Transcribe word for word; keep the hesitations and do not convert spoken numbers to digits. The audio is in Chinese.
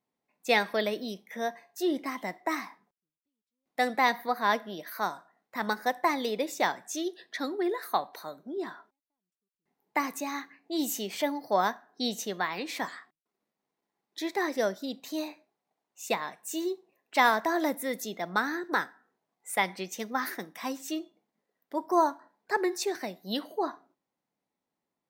捡回了一颗巨大的蛋。等蛋孵好以后，它们和蛋里的小鸡成为了好朋友。大家一起生活，一起玩耍。直到有一天，小鸡找到了自己的妈妈。三只青蛙很开心，不过它们却很疑惑。